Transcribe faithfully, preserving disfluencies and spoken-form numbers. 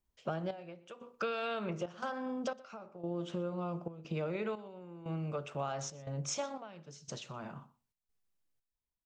만약에 조금 이제 한적하고 조용하고 이렇게 여유로운 거 좋아하시면 치앙마이도 진짜 좋아요.